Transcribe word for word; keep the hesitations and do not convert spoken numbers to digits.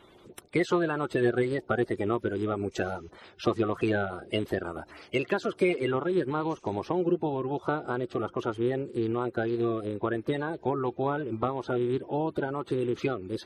Que eso de la Noche de Reyes parece que no, pero lleva mucha sociología encerrada. El caso es que los Reyes Magos, como son grupo burbuja, han hecho las cosas bien y no han caído en cuarentena, con lo cual vamos a vivir otra noche de ilusión.